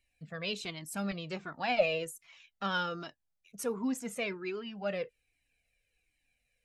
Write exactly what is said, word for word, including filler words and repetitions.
information in so many different ways. Um, so who's to say really what it